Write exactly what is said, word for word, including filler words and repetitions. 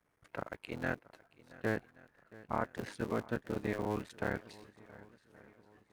Takinat instead artists reverted to their old styles.